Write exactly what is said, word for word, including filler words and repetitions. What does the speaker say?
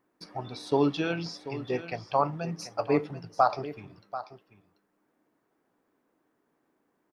on the soldiers in their cantonments away from the battlefield.